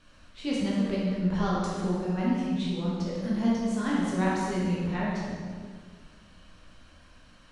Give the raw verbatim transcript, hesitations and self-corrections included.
She has never been compelled to forego anything she wanted, and her desires are absolutely imperative.